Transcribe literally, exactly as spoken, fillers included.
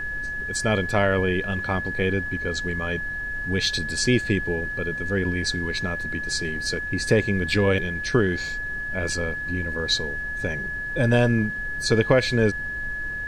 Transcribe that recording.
It's not entirely uncomplicated because we might wish to deceive people, but at the very least we wish not to be deceived. So he's taking the joy in truth as a universal thing. And then, so the question is,